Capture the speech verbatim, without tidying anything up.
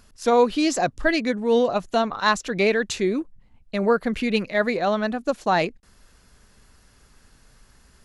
So he's a pretty good rule of thumb astrogator too, and we're computing every element of the flight.